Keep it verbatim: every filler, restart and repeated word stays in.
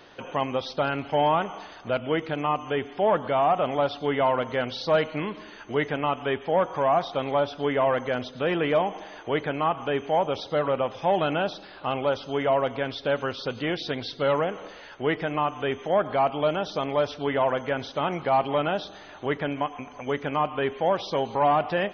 from the standpoint that we cannot be for God unless we are against Satan. We cannot be for Christ unless we are against Belial. We cannot be for the Spirit of holiness unless we are against every seducing spirit. We cannot be for godliness unless we are against ungodliness. We can, we cannot be for sobriety